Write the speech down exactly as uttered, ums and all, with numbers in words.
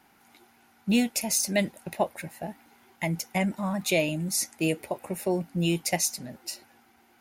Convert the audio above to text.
New Testament Apocrypha and M. R. James, The Apocryphal New Testament.